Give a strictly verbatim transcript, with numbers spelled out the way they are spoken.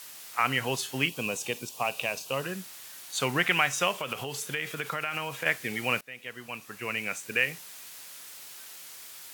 I'm your host, Philippe, and let's get this podcast started. So Rick and myself are the hosts today for the Cardano Effect, and we want to thank everyone for joining us today.